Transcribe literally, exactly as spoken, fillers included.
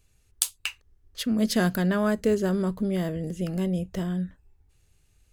kimwe kyakana waatezamu makumi abiri nizinga n'itaano